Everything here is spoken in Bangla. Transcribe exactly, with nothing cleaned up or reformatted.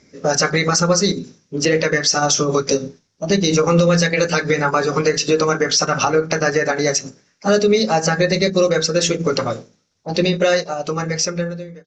বা চাকরির পাশাপাশি নিজের একটা ব্যবসা শুরু করতে। তাতে কি যখন তোমার চাকরিটা থাকবে না বা যখন দেখছি যে তোমার ব্যবসাটা ভালো একটা দাঁড়িয়ে দাঁড়িয়ে আছে, তাহলে তুমি চাকরি থেকে পুরো ব্যবসাতে সুইচ করতে পারো। তুমি প্রায় তোমার ম্যাক্সিমাম টাইমে তুমি